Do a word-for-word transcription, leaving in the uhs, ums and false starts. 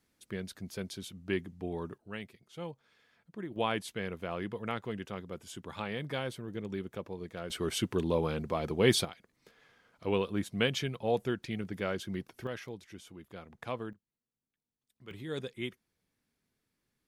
S P N's consensus big board ranking. So a pretty wide span of value, but we're not going to talk about the super high-end guys, and we're going to leave a couple of the guys who are super low-end by the wayside. I will at least mention all thirteen of the guys who meet the thresholds just so we've got them covered. But here are the eight